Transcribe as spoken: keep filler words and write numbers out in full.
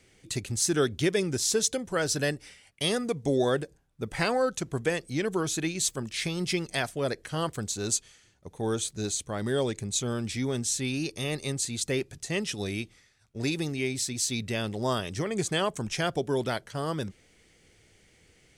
to consider giving the system president and the board the power to prevent universities from changing athletic conferences. Of course, this primarily concerns U N C and N C State potentially leaving the A C C down the line. Joining us now from chapel boro dot com and